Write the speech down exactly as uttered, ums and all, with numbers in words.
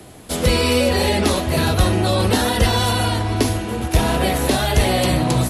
Vive, no te abandonará, nunca dejaremos